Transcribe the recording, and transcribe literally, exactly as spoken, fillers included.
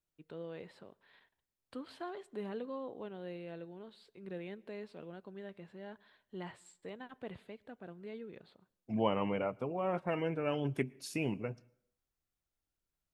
y todo eso. ¿Tú sabes de algo, bueno, de algunos ingredientes o alguna comida que sea la cena perfecta para un día lluvioso? Bueno, mira, te voy a realmente dar un tip simple